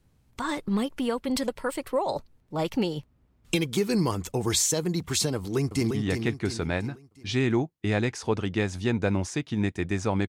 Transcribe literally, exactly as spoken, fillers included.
but might be open to the perfect role, like me. In a given month, over seventy percent of LinkedIn... Il y a quelques semaines, G L O et Alex Rodriguez viennent d'annoncer qu'ils n'étaient désormais